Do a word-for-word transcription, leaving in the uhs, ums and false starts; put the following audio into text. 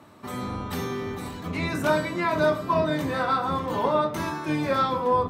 Из огня до полымя, вот и ты, а вот